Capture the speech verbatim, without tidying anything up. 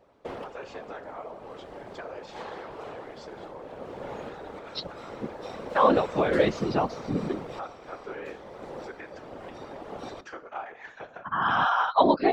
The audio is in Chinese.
他在现在跟他老婆是加在一起没有在瑞士的时候，然后就回瑞士消失。他他对这边土土特爱。啊 ，OK。